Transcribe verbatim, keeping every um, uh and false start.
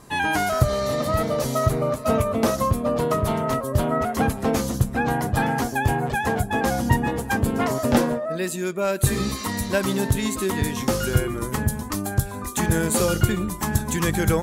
Les yeux battus, la mine triste et les joues blêmes. Tu ne sors plus, tu n'es que l'ombre.